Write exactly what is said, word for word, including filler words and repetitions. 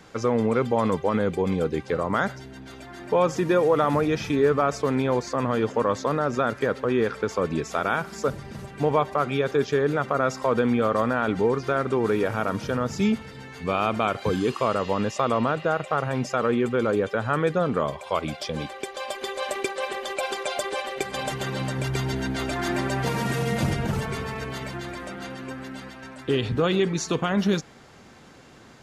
از امور بانوان بنیاد کرامت، بازدید علمای شیعه و سنی استانهای خراسان از ظرفیت‌های اقتصادی سرخس، موفقیت چهل نفر از خادمیاران البرز در دوره حرم شناسی و برپایی کاروان سلامت در فرهنگسرای ولایت همدان را خواهید شنید. اهدای بیست و پنج